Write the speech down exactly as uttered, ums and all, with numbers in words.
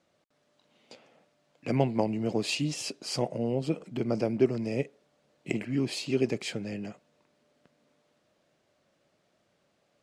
L'amendement numéro six cent onze de Madame Delaunay est lui aussi rédactionnel.